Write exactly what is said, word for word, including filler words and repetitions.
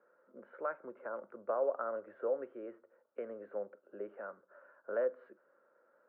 de slag moet gaan om te bouwen aan een gezonde geest en een gezond lichaam. Let's